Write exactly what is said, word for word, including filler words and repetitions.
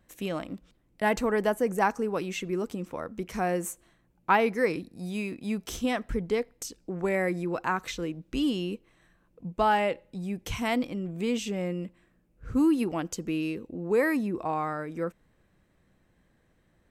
feeling. And I told her that's exactly what you should be looking for, because I agree. You you can't predict where you will actually be, but you can envision who you want to be, where you are, your